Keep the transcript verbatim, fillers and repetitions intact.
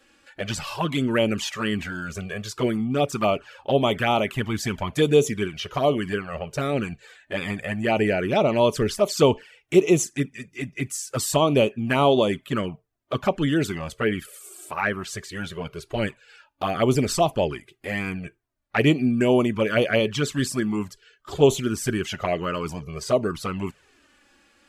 and just hugging random strangers and, and just going nuts about, oh my God, I can't believe C M Punk did this. He did it in Chicago. He did it in our hometown and, and, and yada, yada, yada, and all that sort of stuff. So it is, it, it it's a song that now, like, you know, a couple years ago, it's probably five or six years ago at this point, uh, I was in a softball league and I didn't know anybody. I, I had just recently moved closer to the city of Chicago. I'd always lived in the suburbs. So I moved